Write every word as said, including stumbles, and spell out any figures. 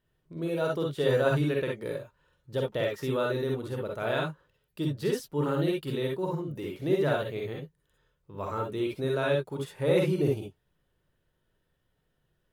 मेरा तो चेहरा ही लटक गया जब टैक्सी वाले ने मुझे बताया कि जिस पुराने किले को हम देखने जा रहे हैं, वहाँ देखने लायक कुछ है ही नहीं।